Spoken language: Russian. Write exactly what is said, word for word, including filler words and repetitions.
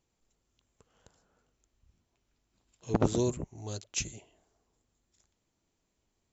обзор матчей